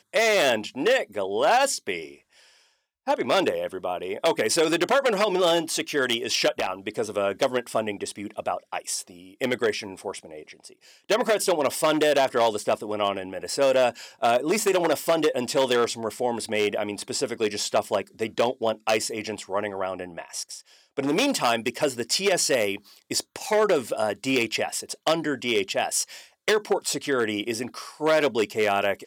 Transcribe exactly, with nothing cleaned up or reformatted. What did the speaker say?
and Nick Gillespie. Happy Monday, everybody. Okay, so the Department of Homeland Security is shut down because of a government funding dispute about ICE, the Immigration Enforcement Agency. Democrats don't want to fund it after all the stuff that went on in Minnesota. Uh, at least they don't want to fund it until there are some reforms made. I mean, specifically just stuff like they don't want ICE agents running around in masks. But in the meantime, because the T S A is part of uh, D H S, it's under D H S, airport security is incredibly chaotic,